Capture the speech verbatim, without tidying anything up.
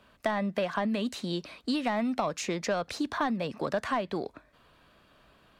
但北韩媒体依然保持着批判美国的态度。